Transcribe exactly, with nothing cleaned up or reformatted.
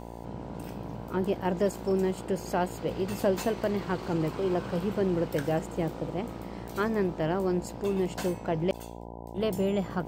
ಹಾಗೆ ಅರ್ಧ ಸ್ಪೂನಷ್ಟು ಸಾಸಿವೆ, ಇದು ಸ್ವಲ್ಪ ಸ್ವಲ್ಪನೇ ಹಾಕ್ಕೊಬೇಕು, ಇಲ್ಲ ಕಹಿ ಬಂದ್ಬಿಡುತ್ತೆ ಜಾಸ್ತಿ ಹಾಕಿದ್ರೆ. ಆನಂತರ ಒಂದು ಸ್ಪೂನಷ್ಟು ಕಡಲೆ ಬೇಳೆ ಹಾಕಿ